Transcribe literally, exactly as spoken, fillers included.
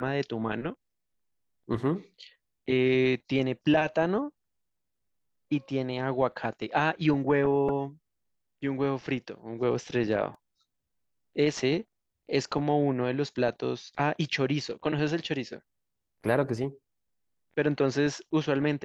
de tu mano. Uh-huh. Eh, tiene plátano y tiene aguacate. Ah, y un huevo, y un huevo frito, un huevo estrellado. Ese es como uno de los platos. Ah, y chorizo. ¿Conoces el chorizo? Claro que sí. Pero entonces, usualmente